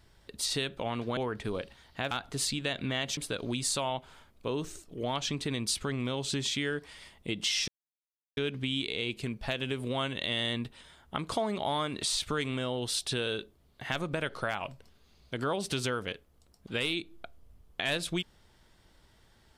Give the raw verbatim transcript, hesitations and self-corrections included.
tip on when forward to it. Have got to see that matchups that we saw both Washington and Spring Mills this year. It should be a competitive one, and I'm calling on Spring Mills to have a better crowd. The girls deserve it. They, as we